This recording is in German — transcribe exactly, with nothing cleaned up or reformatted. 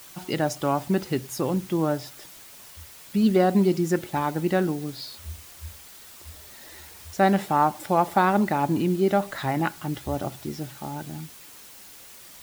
ihr das Dorf mit Hitze und Durst. Wie werden wir diese Plage wieder los? Seine Vorfahren gaben ihm jedoch keine Antwort auf diese Frage.